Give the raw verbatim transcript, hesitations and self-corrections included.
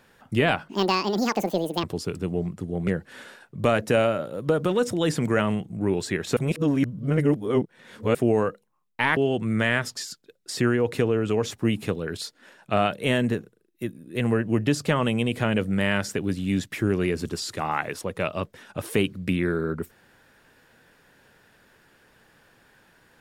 Yeah, and uh, and he helped us with a few of these examples that, that we'll that we'll mirror. But uh, but but let's lay some ground rules here. So we believe for actual masked serial killers or spree killers, uh, and it, and we're we're discounting any kind of mask that was used purely as a disguise, like a a, a fake beard.